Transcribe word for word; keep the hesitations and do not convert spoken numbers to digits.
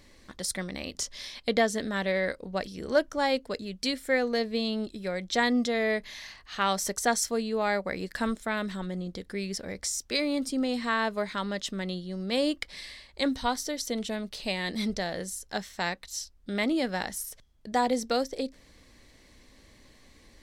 discriminate. It doesn't matter what you look like, what you do for a living, your gender, how successful you are, where you come from, how many degrees or experience you may have, or how much money you make. Imposter syndrome can and does affect many of us. That is both a